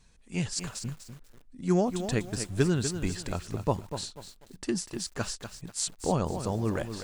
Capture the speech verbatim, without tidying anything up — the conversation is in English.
Yes, cousin, you ought to take this villainous beast out of the box. It is disgusting. It spoils all the rest.